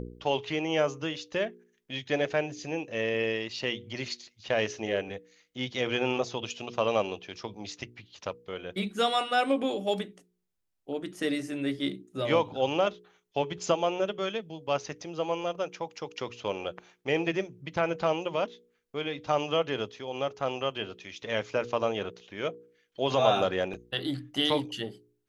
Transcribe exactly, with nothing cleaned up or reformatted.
Tolkien'in yazdığı işte Yüzüklerin Efendisi'nin ee, şey giriş hikayesini yani. İlk evrenin nasıl oluştuğunu falan anlatıyor. Çok mistik bir kitap böyle. İlk zamanlar mı bu Hobbit Hobbit serisindeki zamanlar? Yok onlar Hobbit zamanları böyle bu bahsettiğim zamanlardan çok çok çok sonra. Benim dediğim bir tane tanrı var. Böyle tanrılar yaratıyor. Onlar tanrılar yaratıyor. İşte elfler falan yaratılıyor. O zamanlar yani. E, ilk değil Çok ilk şey.